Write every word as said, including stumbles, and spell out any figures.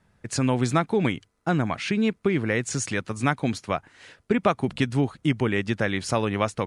Это новый знакомый, а на машине появляется след от знакомства. При покупке двух и более деталей в салоне «Восток»